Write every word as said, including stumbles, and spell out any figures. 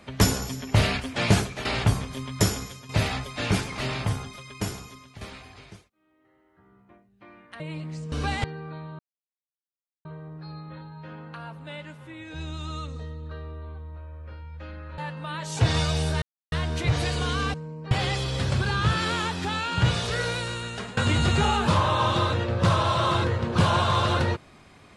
I've made a few at my shelves and kicks in my head, but I come through. I need to go on, on, on.